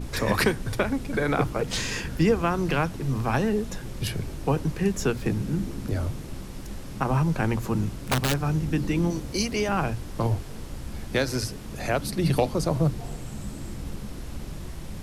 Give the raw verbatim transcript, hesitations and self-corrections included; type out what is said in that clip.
Talk. Danke der Nachfrage. Wir waren gerade im Wald, schön. Wollten Pilze finden, ja, aber haben keine gefunden. Dabei waren die Bedingungen ideal. Oh. Ja, es ist herbstlich, roch es auch noch?